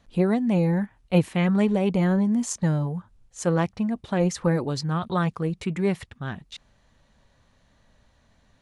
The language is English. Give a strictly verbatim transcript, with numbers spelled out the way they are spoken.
Here and there, a family lay down in the snow, selecting a place where it was not likely to drift much.